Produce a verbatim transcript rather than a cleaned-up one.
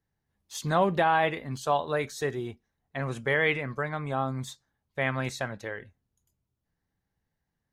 Snow died in Salt Lake City and was buried in Brigham Young's family cemetery.